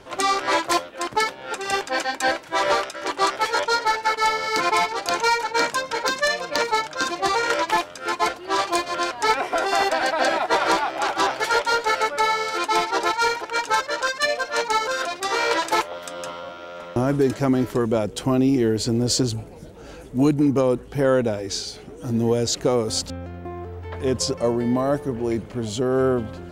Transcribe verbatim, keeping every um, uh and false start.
I've been coming for about twenty years, and this is Wooden Boat Paradise on the West Coast. It's a remarkably preserved